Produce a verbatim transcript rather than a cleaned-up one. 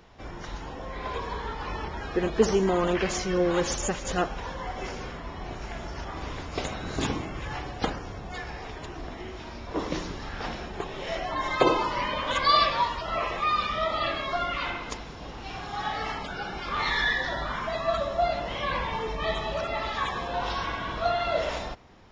Been a busy morning getting all this set up.